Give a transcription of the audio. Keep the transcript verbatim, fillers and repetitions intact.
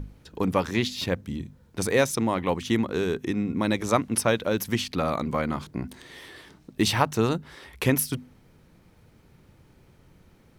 und war richtig happy. Das erste Mal, glaube ich, in meiner gesamten Zeit als Wichtler an Weihnachten. Ich hatte, kennst du